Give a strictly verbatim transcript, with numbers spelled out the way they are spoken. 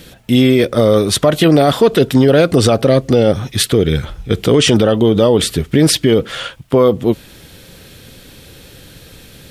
И э, спортивная охота – это невероятно затратная история. Это очень дорогое удовольствие. В принципе, по...